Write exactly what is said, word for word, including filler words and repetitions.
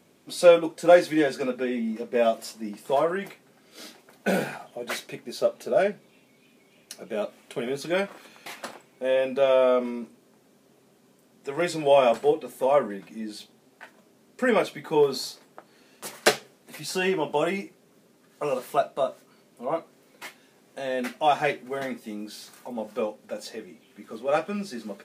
So look, today's video is going to be about the thigh rig. I just picked this up today, about twenty minutes ago, and um, the reason why I bought the thigh rig is pretty much because if you see my body, I've got a flat butt, alright? And I hate wearing things on my belt that's heavy, because what happens is my